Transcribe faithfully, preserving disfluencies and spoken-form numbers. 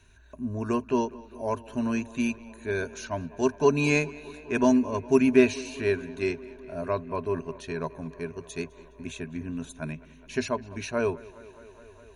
মূলত অর্থনৈতিক সম্পর্ক নিয়ে এবং পরিবেশের যে রদবদল হচ্ছে, রকম ফের হচ্ছে বিশ্বের বিভিন্ন স্থানে, সেসব বিষয়েও